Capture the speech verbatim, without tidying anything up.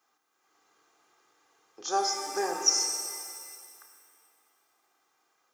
джаст дэнс